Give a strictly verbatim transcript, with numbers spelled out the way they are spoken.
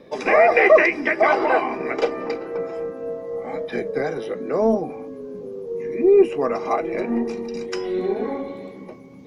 Anything to go wrong. I'll take that as a no. Jeez, what a hothead.